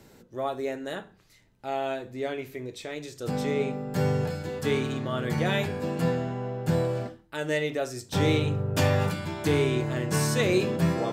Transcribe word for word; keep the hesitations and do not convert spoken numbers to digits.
right at the end there. Uh, the only thing that changes, does G, D, E minor again, and then he does his G, D, and C.